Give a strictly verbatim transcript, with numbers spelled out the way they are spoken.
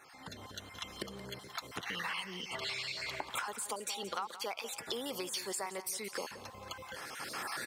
Mann, Konstantin braucht ja echt ewig für seine Züge.